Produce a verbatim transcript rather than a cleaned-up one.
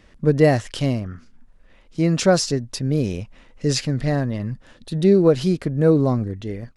But death came. He entrusted to me, his companion, to do what he could no longer do.